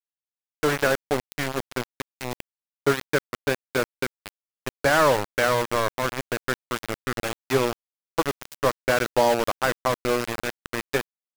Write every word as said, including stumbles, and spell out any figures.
thirty-nine point two versus thirty-seven percent in barrels. Barrels are hard hit by first person of thirty-nine yield. Perfectly struck batted ball with a high probability of exclamation.